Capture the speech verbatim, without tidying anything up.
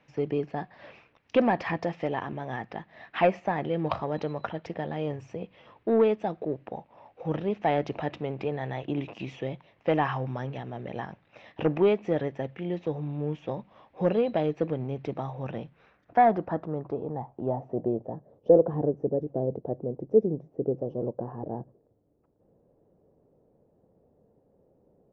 sebetsa ke mathata fela a mangata. Haesale mokga wa Democratic Alliance o etsa kopo hore fire department ena na e lokiswe fela ha o mang ya mamelang. Re boetse re tsa piletso ho mmuso hore ba etse bonnete ba hore fire department ena ya sebetsa jwalo ka ha re tseba di fire department tse ding di sebetsa jwalo ka hara